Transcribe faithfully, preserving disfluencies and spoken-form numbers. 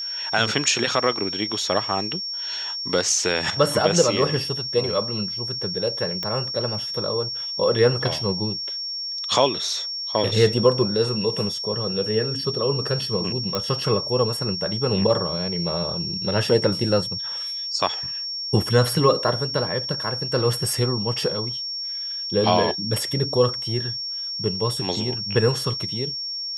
انا ما فهمتش ليه خرج رودريجو الصراحه عنده. بس بس قبل بس ما نروح يعني. للشوط الثاني اه. وقبل ما نشوف التبديلات، يعني تعالى نتكلم على الشوط الاول. هو الريال ما كانش اه. موجود. خالص يعني هي خالص. دي برضو اللي لازم نقطه نذكرها، ان الريال الشوط الاول ما كانش م- موجود، ما شاطش الا كوره مثلا تقريبا م. ومره، يعني ما ما لهاش اي ثلاثين لازمه. صح. وفي نفس الوقت عارف انت لعيبتك، عارف انت اللي هو استسهلوا الماتش قوي، لان اه. ماسكين الكوره كتير، بنباص كتير، مظبوط. بنوصل كتير.